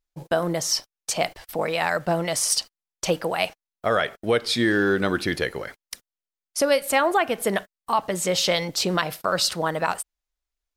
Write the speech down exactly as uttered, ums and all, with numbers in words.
bonus tip for you, or bonus takeaway. All right. What's your number two takeaway? So it sounds like it's in opposition to my first one about